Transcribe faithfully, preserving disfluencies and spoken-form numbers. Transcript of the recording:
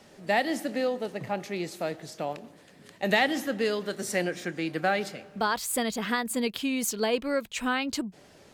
That is the bill that the country is focused on, and that is the bill that the Senate should be debating. But Senator Hanson accused Labor of trying to